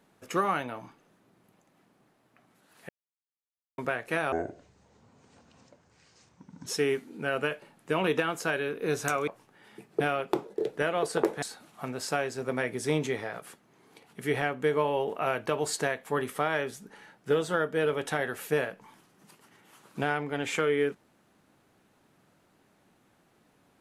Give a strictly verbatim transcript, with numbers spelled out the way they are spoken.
drawing them. Back out. See, now that the only downside is how we, now that also depends on the size of the magazines you have. If you have big old uh, double stack forty-fives, those are a bit of a tighter fit. Now I'm going to show you